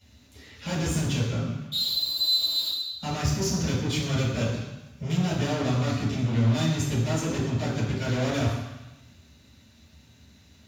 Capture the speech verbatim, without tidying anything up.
Haideți să începem. Am mai spus în trecut și mă repet. Mina de aur a marketingului online este baza de contacte pe care o are